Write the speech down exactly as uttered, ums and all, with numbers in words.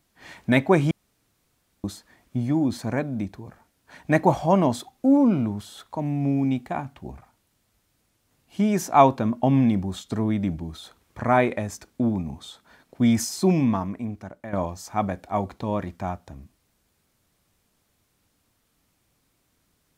neque hius ius redditur, neque honos ullus communicatur. His autem omnibus druidibus prae est unus, qui summam inter eos habet auctoritatem.